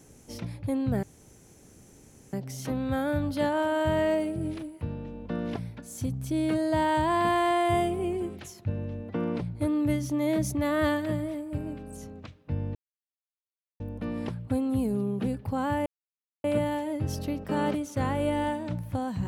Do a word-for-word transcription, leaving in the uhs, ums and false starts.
in maximum joy. City lights and business nights, when you require streetcar desire for